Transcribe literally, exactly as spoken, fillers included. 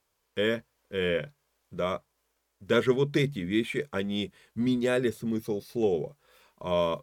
э, э, да. Даже вот эти вещи, они меняли смысл слова.